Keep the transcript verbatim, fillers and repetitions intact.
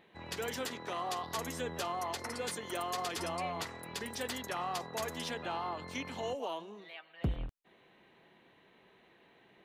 Narcotica, Avisada, Ulasaya, ya, Binchanida, Partishada, Kid Howang.